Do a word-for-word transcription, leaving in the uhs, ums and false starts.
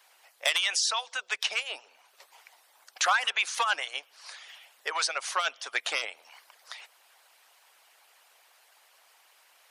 and he insulted the king. Trying to be funny, it was an affront to the king.